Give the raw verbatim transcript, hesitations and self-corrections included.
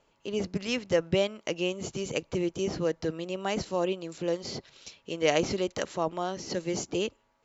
IT is believed the ban against these activities were to minimise foreign influence in the isolated former Soviet state